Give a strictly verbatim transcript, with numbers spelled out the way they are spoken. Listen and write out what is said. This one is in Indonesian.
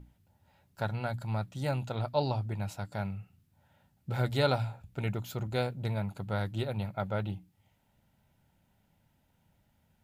karena kematian telah Allah binasakan. Bahagialah penduduk surga dengan kebahagiaan yang abadi.